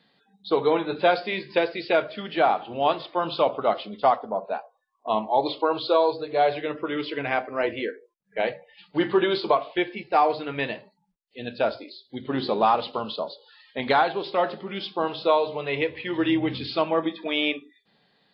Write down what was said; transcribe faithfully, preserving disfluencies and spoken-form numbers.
So going to the testes, the testes have two jobs. One, sperm cell production. We talked about that. Um, all the sperm cells that guys are going to produce are going to happen right here. Okay? We produce about fifty thousand a minute in the testes. We produce a lot of sperm cells. And guys will start to produce sperm cells when they hit puberty, which is somewhere between